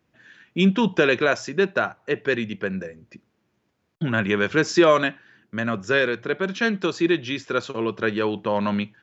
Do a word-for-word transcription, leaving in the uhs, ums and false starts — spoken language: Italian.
in tutte le classi d'età e per i dipendenti. Una lieve flessione, meno zero virgola tre per cento, si registra solo tra gli autonomi,